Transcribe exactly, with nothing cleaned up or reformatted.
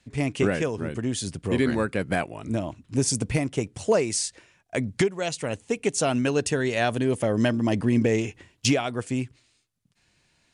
Pancake right, Hill, who right. produces the program. He didn't work at that one. No, this is the Pancake Place, a good restaurant. I think it's on Military Avenue, if I remember my Green Bay geography.